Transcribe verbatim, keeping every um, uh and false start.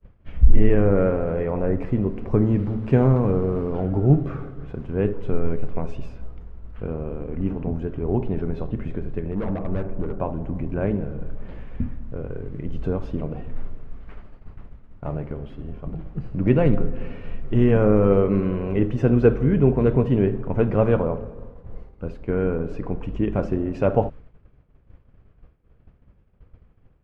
Et, euh, et on a écrit notre premier bouquin euh, en groupe, ça devait être euh, quatre-vingt-six. Euh, livre dont vous êtes le héros, qui n'est jamais sorti puisque c'était une énorme arnaque de la part de Doug Edline, euh, euh, éditeur s'il en est. Arnaqueur aussi, enfin bon, Doug Edline quoi. Et, euh, et puis ça nous a plu, donc on a continué. En fait, grave erreur. Parce que c'est compliqué, enfin ça apporte